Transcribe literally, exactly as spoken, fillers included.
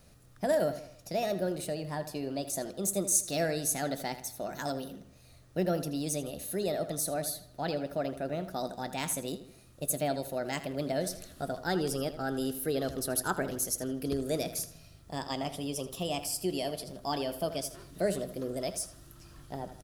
Hello! Today I'm going to show you how to make some instant scary sound effects for Halloween. We're going to be using a free and open source audio recording program called Audacity. It's available for Mac and Windows, although I'm using it on the free and open source operating system, G N U Linux. Uh, I'm actually using K X Studio, which is an audio-focused version of G N U Linux. Uh,